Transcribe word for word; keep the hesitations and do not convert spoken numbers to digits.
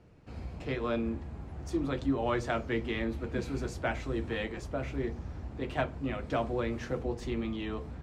Caitlin, it seems like you always have big games, but this was especially big, especially they kept, you know, doubling, triple teaming you.